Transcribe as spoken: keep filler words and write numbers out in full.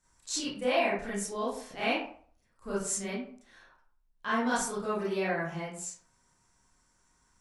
"Cheap there, Prince Wolf, eh?" quoth Smid. "I must look over the arrow heads."